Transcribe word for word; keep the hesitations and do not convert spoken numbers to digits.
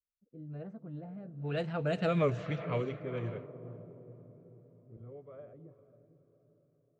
المدرسة كلها بولادها وبناتها بقى ملفوفين حواليك كده دايرة، واللي هو بقى أي